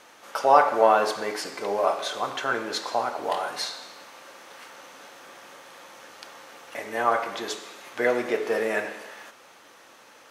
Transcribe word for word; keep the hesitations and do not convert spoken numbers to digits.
Clockwise makes it go up. So I'm turning this clockwise. And now I can just barely get that in.